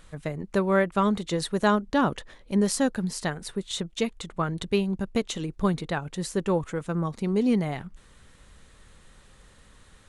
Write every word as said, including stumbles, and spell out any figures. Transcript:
event, there were advantages without doubt in the circumstance which subjected one to being perpetually pointed out as the daughter of a multimillionaire.